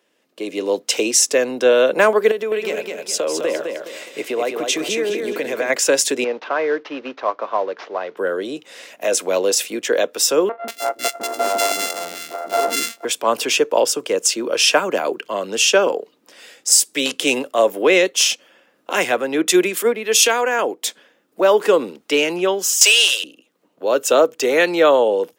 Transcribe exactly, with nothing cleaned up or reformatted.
Gave you a little taste, and uh, now we're going to do it again. It again. So, so there. there. If you like, if you what, like you what you hear, you can have access to the entire T V Talkaholics library, as well as future episodes. Your sponsorship also gets you a shout-out on the show. Speaking of which, I have a new Tutti Frutti to shout out. Welcome, Daniel C. What's up, Daniel?